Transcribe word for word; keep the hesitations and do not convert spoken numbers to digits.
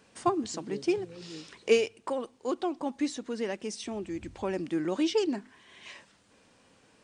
me semble-t-il. Et autant qu'on puisse se poser la question du, du problème de l'origine,